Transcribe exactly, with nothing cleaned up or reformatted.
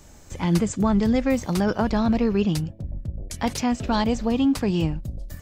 and this one delivers a low odometer reading. A test ride is waiting for you.